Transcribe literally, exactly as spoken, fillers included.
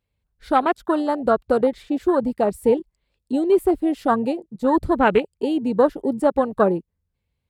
সমাজ কল্যাণ দপ্তরের শিশু অধিকার সেল ইউনিসেফের সঙ্গে যৌথভাবে এই দিবস উদযাপন করে।